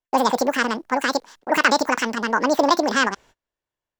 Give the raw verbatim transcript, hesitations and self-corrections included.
โดยส่วนใหญ่คือทิปลูกค้าเท่านั้นเพราะลูกค้าทิปลูกค้าต่างประเทศทิปคนละพันพันพันบอกมันมีคืนนึงได้ทิปหมื่นห้าบอก